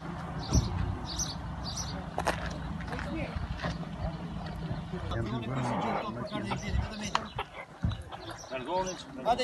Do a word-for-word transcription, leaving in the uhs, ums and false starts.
Hadi.